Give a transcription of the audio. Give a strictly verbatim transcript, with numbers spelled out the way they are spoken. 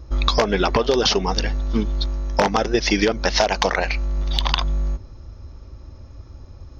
Con el apoyo de su madre, Omar decidió empezar a correr.